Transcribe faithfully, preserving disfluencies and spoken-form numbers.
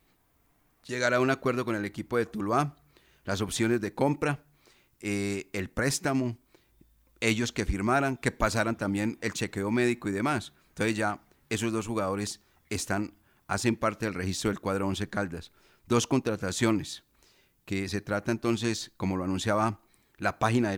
llegar a un acuerdo con el equipo de Tuluá, las opciones de compra, eh, el préstamo, ellos que firmaran, que pasaran también el chequeo médico y demás. Entonces ya esos dos jugadores están, hacen parte del registro del cuadro Once Caldas. Dos contrataciones, que se trata entonces, como lo anunciaba la página